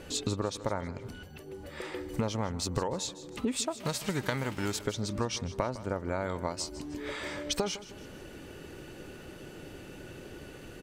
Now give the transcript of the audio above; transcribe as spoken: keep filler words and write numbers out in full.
Сброс параметров. Нажимаем сброс, и все, настройки камеры были успешно сброшены. Поздравляю вас. Что ж,